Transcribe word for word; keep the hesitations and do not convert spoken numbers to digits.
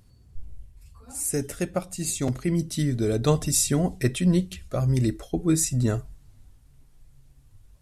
Cette répartition primitive de la dentition est unique parmi les proboscidiens.